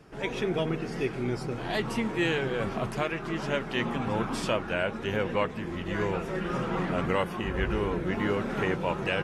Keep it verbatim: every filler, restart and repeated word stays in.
Action government is taking this, sir? I think the authorities have taken notice of that. They have got the videography, video, video tape of that.